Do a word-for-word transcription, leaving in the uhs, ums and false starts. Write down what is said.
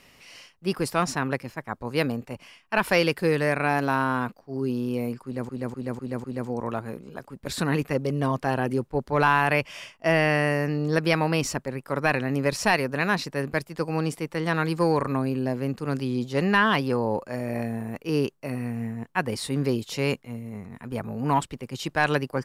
di questo ensemble che fa capo ovviamente a Raffaele Köhler, la cui, il, cui lav- il, lav- il, lav- il, lav- il lavoro, la, la cui personalità è ben nota a Radio Popolare. Eh, l'abbiamo messa per ricordare l'anniversario della nascita del Partito Comunista Italiano a Livorno il ventuno di gennaio eh, e eh, adesso invece eh, abbiamo un ospite che ci parla di qualche